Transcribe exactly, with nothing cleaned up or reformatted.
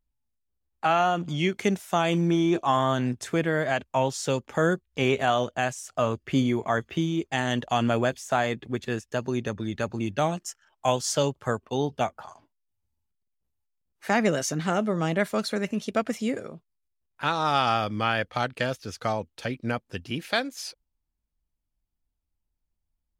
Um, you can find me on Twitter at AlsoPurp, A L S O P U R P, and on my website, which is w w w dot also purple dot com. Fabulous. And Hub, remind our folks where they can keep up with you. Ah, uh, my podcast is called Tighten Up the Defense.